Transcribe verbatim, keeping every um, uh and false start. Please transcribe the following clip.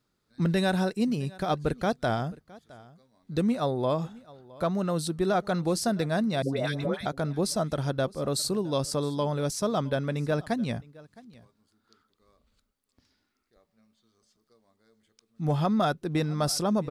Mendengar hal ini, Ka'ab berkata, demi Allah, kamu nauzubillah akan bosan dengannya, yakni akan bosan terhadap Rasulullah sallallahu alaihi wasallam dan meninggalkannya. Muhammad bin Maslamah